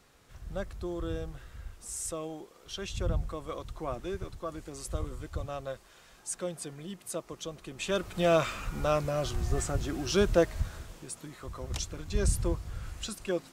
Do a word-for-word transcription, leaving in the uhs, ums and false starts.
na którym są sześcioramkowe odkłady. Odkłady te zostały wykonane z końcem lipca, początkiem sierpnia na nasz w zasadzie użytek. Jest tu ich około czterdziestu. Wszystkie